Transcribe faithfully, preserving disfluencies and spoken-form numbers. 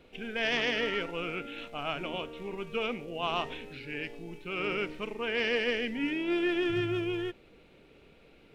Claire, alentour de moi, j'écoute frémir.